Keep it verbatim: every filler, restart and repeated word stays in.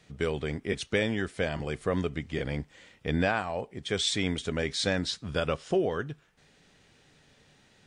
building. It's been your family from the beginning, and now it just seems to make sense that a Ford